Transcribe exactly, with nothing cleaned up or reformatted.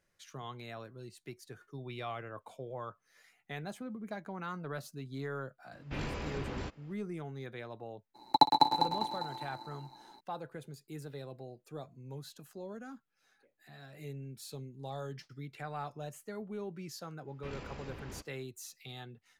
strong ale. It really speaks to who we are at our core. And that's really what we got going on the rest of the year. Uh, these beers are really only available, for the most part, in our tap room. Father Christmas is available throughout most of Florida uh, in some large retail outlets. There will be some that will go to a couple different states, and